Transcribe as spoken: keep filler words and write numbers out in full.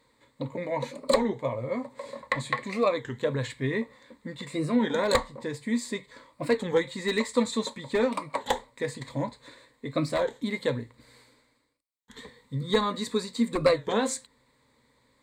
Donc on branche dans le haut-parleur, ensuite toujours avec le câble H P, une petite liaison, et là la petite astuce c'est qu'en fait on va utiliser l'extension speaker du Classic trente, et comme ça il est câblé. Il y a un dispositif de bypass